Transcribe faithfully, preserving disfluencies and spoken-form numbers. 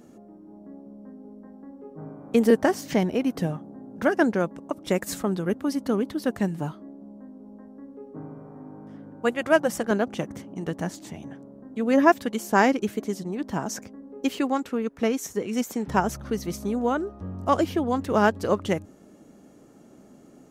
In the TaskChain editor, drag and drop objects from the repository to the Canva. When you drag a second object in the TaskChain, you will have to decide if it is a new task, if you want to replace the existing task with this new one, or if you want to add the object.